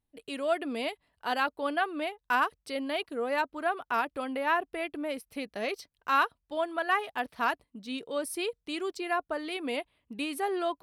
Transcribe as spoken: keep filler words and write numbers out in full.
इरोडमे, अराकोनममे आ चेन्नईक रोयापुरम आ टोंडैयारपेटमे स्थित अछि आ पोनमलाइ अर्थात जी ओ सी, तिरुचिरापल्लीमे डीजल लोको